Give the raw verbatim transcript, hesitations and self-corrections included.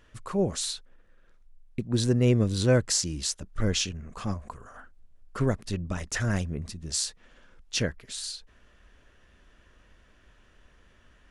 Of course, it was the name of Xerxes, the Persian conqueror, corrupted by time into this Cherkis.